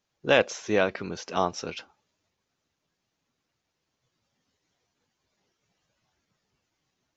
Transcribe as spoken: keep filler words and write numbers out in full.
That, the alchemist answered.